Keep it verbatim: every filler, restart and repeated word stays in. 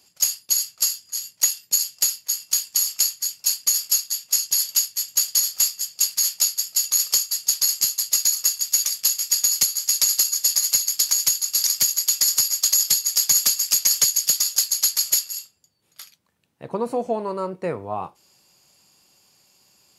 この奏法の難点は